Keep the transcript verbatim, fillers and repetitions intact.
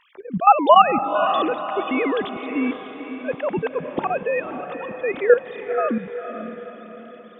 Let's quickly emergency. A double dip of holiday on Wednesday here. Um,